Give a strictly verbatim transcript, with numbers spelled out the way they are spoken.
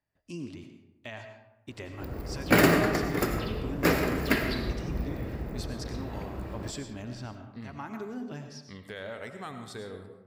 egentlig er i Danmark. Så er det et helt liv, hvis man skal nå at besøge dem alle sammen. Mm. Der er mange derude, Andreas. Mm, der er rigtig mange museer derude.